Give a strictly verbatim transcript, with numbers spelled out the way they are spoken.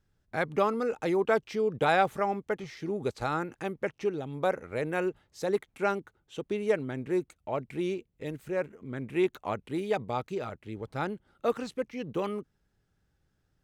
ایبڈامنل اَیوٹا چھُ ڈایافرام پٮ۪ٹھٕ شروٗع گژھان اَمہِ پٮ۪ٹھٕ چھُ number, renal, coeliac trunk, سپیریور مینڈرک artery, انفیریور مینڈرک artery یا باقی آرٹری وَتھان ٲخرس پٮ۪ٹھ چھُ یہِ دۄن